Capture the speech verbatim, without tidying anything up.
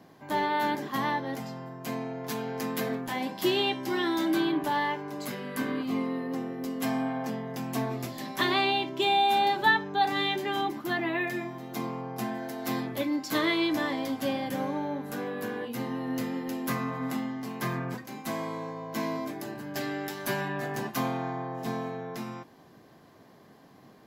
Bad habit, I keep running back to you. I'd give up, but I'm no quitter. In time I'll get over you.